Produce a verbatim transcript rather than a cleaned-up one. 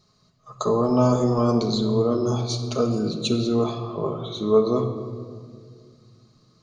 Hakaba n'aho impande ziburana zitagize icyo zibaza.